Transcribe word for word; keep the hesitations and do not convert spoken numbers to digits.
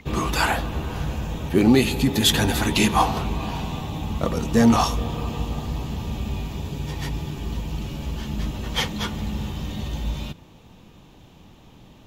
Bruder, für mich gibt es keine Vergebung. Aber dennoch...